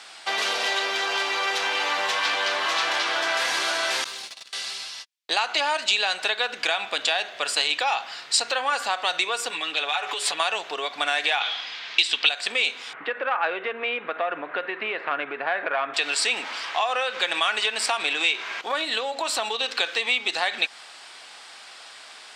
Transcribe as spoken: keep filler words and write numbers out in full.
लातेहार जिला अंतर्गत ग्राम पंचायत परसही का सत्रहवां स्थापना दिवस मंगलवार को समारोह पूर्वक मनाया गया। इस उपलक्ष्य में चित्र आयोजन में बतौर मुख्य अतिथि स्थानीय विधायक रामचंद्र सिंह और गणमान्य जन शामिल हुए। वहीं लोगों को संबोधित करते हुए विधायक ने